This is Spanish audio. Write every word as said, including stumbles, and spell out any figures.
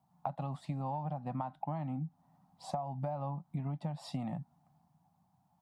Ha traducido obras de Matt Groening, Saul Bellow y Richard Sennett.